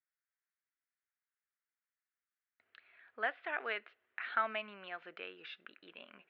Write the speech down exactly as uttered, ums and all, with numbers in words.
Let's start with how many meals a day you should be eating.